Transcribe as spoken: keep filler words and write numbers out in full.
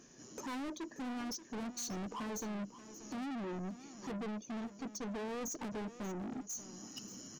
Prior to Kumar's collection, Parsing family had been connected to various other families.